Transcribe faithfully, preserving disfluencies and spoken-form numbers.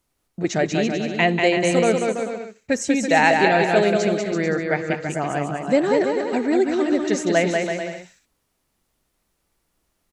which I did, and then sort of pursued that, you know, fell into a career of graphic design. Then I, I really kind of just left